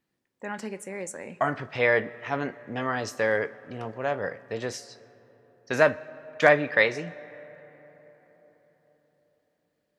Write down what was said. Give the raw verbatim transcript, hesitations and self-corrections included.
They don't take it seriously. Aren't prepared, haven't memorized their, you know, whatever. They just, does that drive you crazy?